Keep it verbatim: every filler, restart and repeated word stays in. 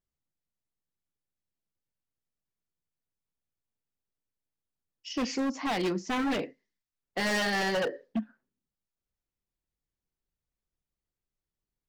是蔬菜，有香味。呃，